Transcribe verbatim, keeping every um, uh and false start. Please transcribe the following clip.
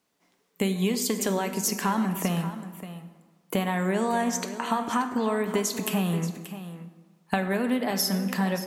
They used it to like it's a common thing. Then I realized how popular this became. I wrote it as some kind of